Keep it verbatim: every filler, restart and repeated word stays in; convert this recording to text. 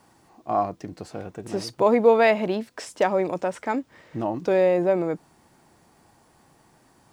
A týmto sa ja tak... Cez pohybové hry k vzťahovým otázkam. No. To je zaujímavé.